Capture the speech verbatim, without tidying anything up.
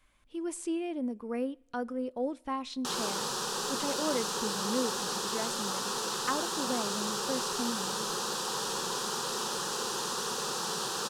He was seated in the great, ugly, old-fashioned chair, which I ordered to be removed into the dressing room, out of the way when we first came here.